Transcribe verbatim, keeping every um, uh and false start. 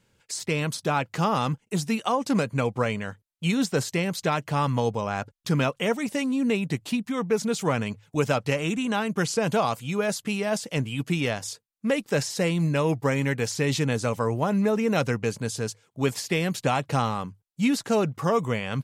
Stamps dot com is the ultimate no-brainer. Use the Stamps dot com mobile app to mail everything you need to keep your business running with up to eighty-nine percent off U S P S and U P S. Make the same no-brainer decision as over one million other businesses with Stamps dot com. Use code PROGRAM